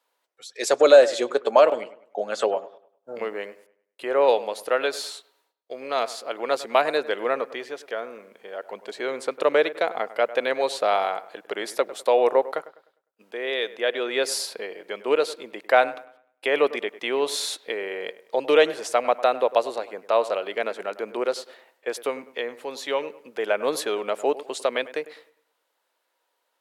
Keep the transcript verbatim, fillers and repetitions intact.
Pues esa fue la decisión que tomaron y con eso van. Muy bien. Quiero mostrarles unas, algunas imágenes de algunas noticias que han eh, acontecido en Centroamérica. Acá tenemos al periodista Gustavo Roca de Diario diez eh, de Honduras indicando que los directivos eh, hondureños están matando a pasos agigantados a la Liga Nacional de Honduras. Esto en, en función del anuncio de UNAFUT, justamente